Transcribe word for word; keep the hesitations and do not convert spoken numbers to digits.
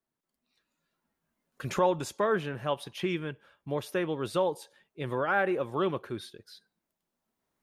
Controlled dispersion helps achieving more stable results in variety of room acoustics.